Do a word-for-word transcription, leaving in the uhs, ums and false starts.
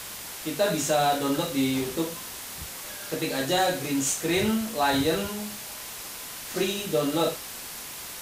kita bisa download di YouTube, ketik aja green screen lion free download.